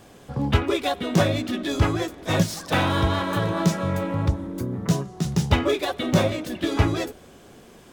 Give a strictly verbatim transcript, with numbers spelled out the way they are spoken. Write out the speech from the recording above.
We got the way to do it this time. We got the way to do it.